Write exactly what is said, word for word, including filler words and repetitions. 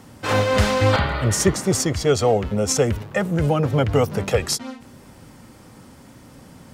I'm sixty-six years old and I saved every one of my birthday cakes.